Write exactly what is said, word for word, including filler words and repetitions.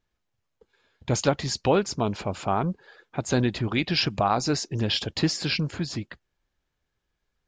Das Lattice-Boltzmann-Verfahren hat seine theoretische Basis in der statistischen Physik.